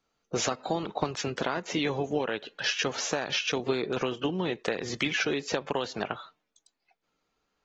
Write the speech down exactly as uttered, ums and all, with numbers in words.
Закон концентрації говорить, що все, що ви роздумуєте, збільшується в розмірах.